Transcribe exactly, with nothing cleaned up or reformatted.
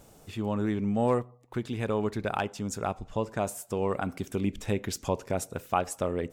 If you want to do even more, quickly head over to the iTunes or Apple Podcast Store and give the Leap Takers podcast a five-star rating.